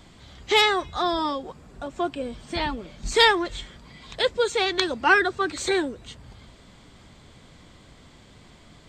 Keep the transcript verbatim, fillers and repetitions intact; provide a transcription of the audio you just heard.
ham, uh, a fucking sandwich. Sandwich. This pussy ass nigga burned a fucking sandwich.